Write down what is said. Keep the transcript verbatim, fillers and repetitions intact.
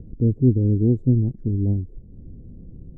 Therefore there is also natural love.